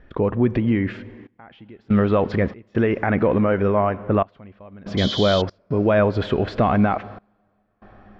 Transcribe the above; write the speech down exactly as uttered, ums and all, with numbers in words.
squad with the youth actually get some results against Italy, and it got them over the line the last twenty-five minutes against Wales, where Wales are sort of starting that